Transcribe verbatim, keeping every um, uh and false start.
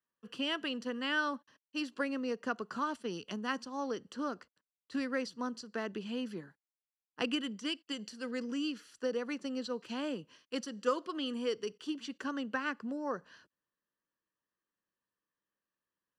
camping to now he's bringing me a cup of coffee, and that's all it took to erase months of bad behavior. I get addicted to the relief that everything is okay. It's a dopamine hit that keeps you coming back more.